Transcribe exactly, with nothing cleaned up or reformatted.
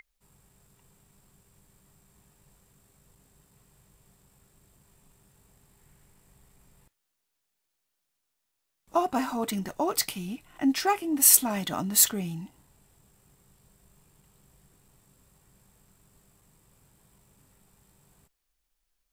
Or by holding the Alt key and dragging the slider on the screen.